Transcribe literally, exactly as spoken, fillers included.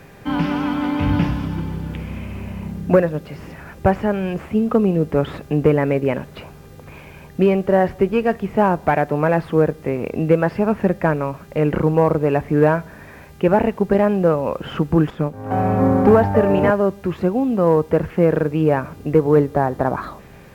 Buenas noches. Pasan cinco minutos de la medianoche. Mientras te llega quizá para tu mala suerte demasiado cercano el rumor de la ciudad que va recuperando su pulso, tú has terminado tu segundo o tercer día de vuelta al trabajo.